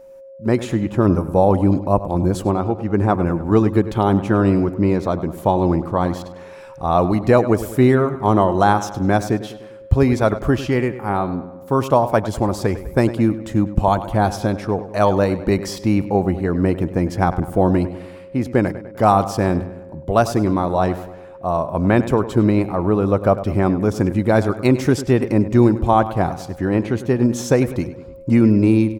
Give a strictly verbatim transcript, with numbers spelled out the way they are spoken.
Make sure you turn the volume up on this one. I hope you've been having a really good time journeying with me as I've been following Christ. Uh, we dealt with fear on our last message. Please, I'd appreciate it. Um, first off, I just want to say thank you to Podcast Central L A, Big Steve over here making things happen for me. He's been a godsend, a blessing in my life, uh, a mentor to me. I really look up to him. Listen, if you guys are interested in doing podcasts, if you're interested in safety, you need